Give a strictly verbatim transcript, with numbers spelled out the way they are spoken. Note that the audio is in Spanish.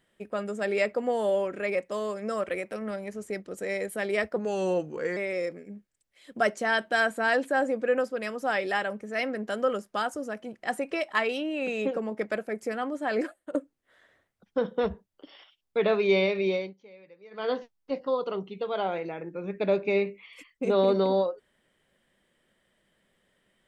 Y cuando salía como reggaetón, no, reggaetón no en esos tiempos, eh, salía como eh, bachata, salsa, siempre nos poníamos a bailar, aunque sea inventando los pasos aquí. Así que ahí como que perfeccionamos algo. Pero bien, bien, chévere. Mi hermana sí es como tronquito para bailar, entonces creo que no, no,